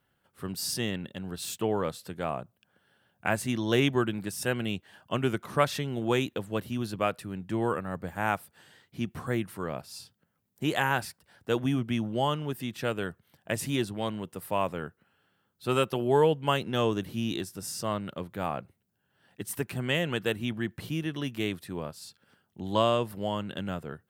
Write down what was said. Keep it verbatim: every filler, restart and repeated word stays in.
from sin and restore us to God. As he labored in Gethsemane under the crushing weight of what he was about to endure on our behalf, he prayed for us. He asked that we would be one with each other as he is one with the Father, so that the world might know that he is the Son of God. It's the commandment that he repeatedly gave to us: love one another.